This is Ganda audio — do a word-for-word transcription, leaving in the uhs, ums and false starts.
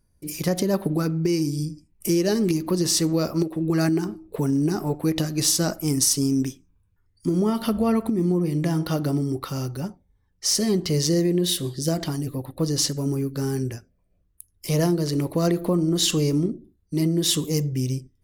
etatera kugwa bbeeyi era ng'ekozesebwa mu kugulana kwonna okwetaagisa ensimbi. Mu mwaka gwa lukumi mu lwenda nkaaga mu mukaaga ssente ez'ebinusu zaatandika okukozesebwa mu Uganda era nga zino kwaliko nnusu emu n'ennusu ebbiri.